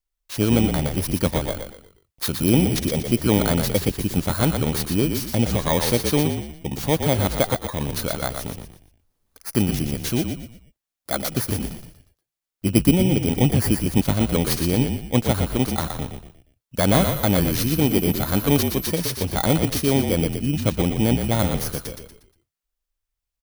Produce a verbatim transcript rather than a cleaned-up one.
Firmen eine wichtige Rolle. Zudem ist die Entwicklung eines effektiven Verhandlungsstils eine Voraussetzung, um vorteilhafte Abkommen zu erreichen. Stimmen Sie mir zu? Ganz bestimmt. Wir beginnen mit den unterschiedlichen Verhandlungsstilen und Verhandlungsarten. Danach analysieren wir den Verhandlungsprozess unter Einbeziehung der mit ihm verbundenen Planungsschritte.